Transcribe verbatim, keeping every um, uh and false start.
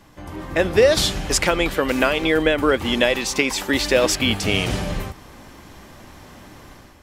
And this is coming from a nine-year member of the United States Freestyle Ski Team.